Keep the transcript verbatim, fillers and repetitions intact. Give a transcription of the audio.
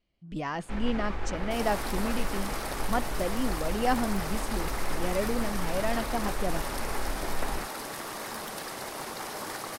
ಬ್ಯಾಸಗಿನಾಗ್ ಚೆನ್ನೈದಾಗ್ humidity ಮತ್ ತಲಿ ಒಡಿಯ ಹಂಗ್ ಬಿಸ್ಲು ಎರಡೂ ನಂಗ್ ಹೈರಾಣಕ್ಕ ಹಾಕ್ಯಾವ.